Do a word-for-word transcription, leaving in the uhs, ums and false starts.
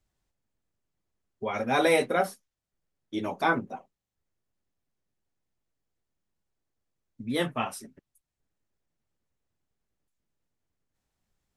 Guarda letras y no canta. Bien fácil.